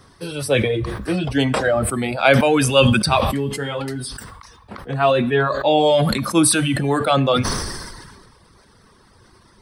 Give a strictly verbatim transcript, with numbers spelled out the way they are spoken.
This is just like a this is a dream trailer for me. I've always loved the Top Fuel trailers and how like they're all inclusive. You can work on the